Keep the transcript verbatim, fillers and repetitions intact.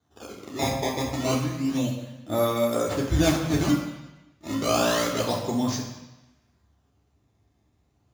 On a vu que non. Euh, c'est plus intéressant bah, d'avoir commencé.